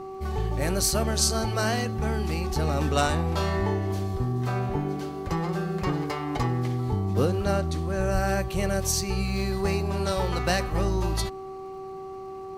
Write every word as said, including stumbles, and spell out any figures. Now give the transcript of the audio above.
and the summer sun might burn me till I'm blind, but not to where I cannot see you waiting on the back roads